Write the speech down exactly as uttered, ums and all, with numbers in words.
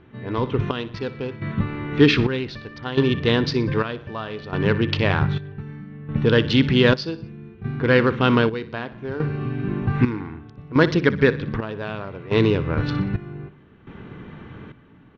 an ultrafine tippet. Fish raced to tiny dancing dry flies on every cast. Did I G P S it? Could I ever find my way back there? Hmm. It might take a bit to pry that out of any of us.